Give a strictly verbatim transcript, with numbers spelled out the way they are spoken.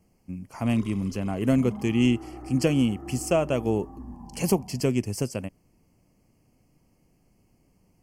감행비 문제나 이런 것들이 굉장히 비싸다고 계속 지적이 됐었잖아요.